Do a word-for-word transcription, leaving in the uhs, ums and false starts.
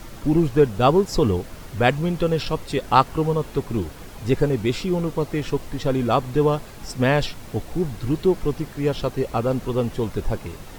পুরুষদের ডাবলস হল ব্যাডমিন্টনের সবচেয়ে আক্রমণাত্মক রূপ, যেখানে বেশি অনুপাতে শক্তিশালী লাফ দেওয়া, স্ম্যাশ ও খুব দ্রুত প্রতিক্রিয়ার সাথে আদান প্রদান চলতে থাকে।